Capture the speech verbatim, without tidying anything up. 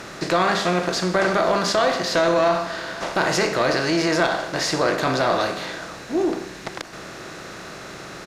To garnish, I'm going to put some bread and butter on the side. So uh, that is it, guys, as easy as that. Let's see what it comes out like. Woo.